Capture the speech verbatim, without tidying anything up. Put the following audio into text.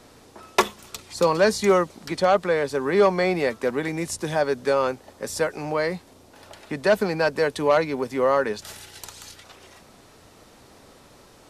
So unless your guitar player is a real maniac that really needs to have it done a certain way, you're definitely not there to argue with your artist.